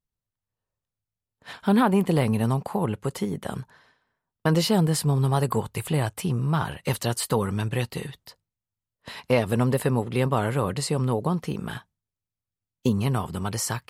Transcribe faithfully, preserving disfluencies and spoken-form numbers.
Han hade inte längre någon koll på tiden, men det kändes som om de hade gått i flera timmar efter att stormen bröt ut. Även om det förmodligen bara rörde sig om någon timme. Ingen av dem hade sagt